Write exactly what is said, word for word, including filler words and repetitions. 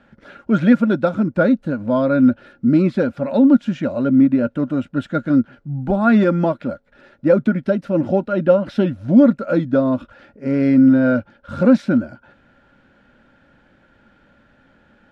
Ons leef in 'n dag en tyd waarin mense, veral met sosiale media tot ons beskikking, baie maklik die autoriteit van God uitdaag, sy woord uitdaag en uh, Christene